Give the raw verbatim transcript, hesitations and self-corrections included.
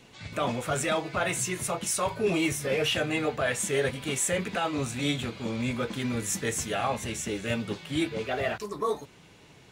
Então, vou fazer algo parecido, só que só com isso. Aí eu chamei meu parceiro aqui, que sempre tá nos vídeos comigo aqui nos especial, não sei se vocês lembram do Kiko. E aí, galera, tudo bom?